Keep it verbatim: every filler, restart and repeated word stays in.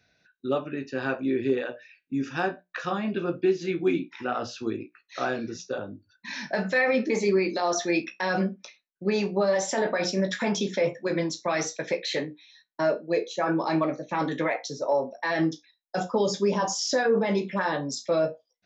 Lovely to have you here. You've had kind of a busy week last week, I understand. A very busy week last week. Um, we were celebrating the twenty-fifth Women's Prize for Fiction, uh, which I'm, I'm one of the founder directors of. And of course, we had so many plans for